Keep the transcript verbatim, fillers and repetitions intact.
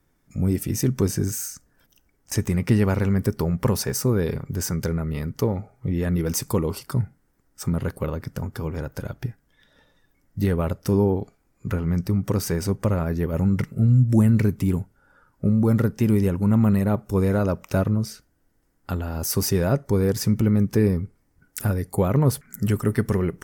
muy difícil, pues es... Se tiene que llevar realmente todo un proceso de desentrenamiento y a nivel psicológico. Eso me recuerda que tengo que volver a terapia. Llevar todo realmente un proceso para llevar un, un buen retiro. Un buen retiro y de alguna manera poder adaptarnos a la sociedad, poder simplemente adecuarnos. Yo creo que